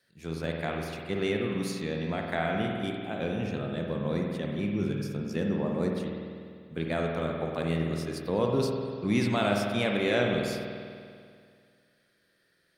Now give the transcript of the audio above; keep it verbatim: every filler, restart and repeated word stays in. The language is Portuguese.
José Carlos Tiqueleiro, Luciane Macali e a Ângela, né? Boa noite, amigos. Eles estão dizendo boa noite. Obrigado pela companhia de vocês todos. Luiz Marasquim Abrianos.